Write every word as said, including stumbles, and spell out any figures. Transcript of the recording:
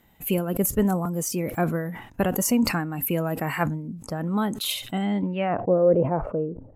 I feel like it's been the longest year ever, but at the same time, I feel like I haven't done much, and yeah, we're already halfway